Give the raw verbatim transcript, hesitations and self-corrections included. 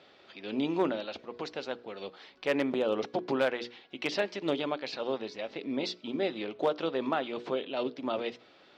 ninguna de las propuestas de acuerdo que han enviado los populares y que Sánchez no llama Casado desde hace mes y medio. El cuatro de mayo fue la última vez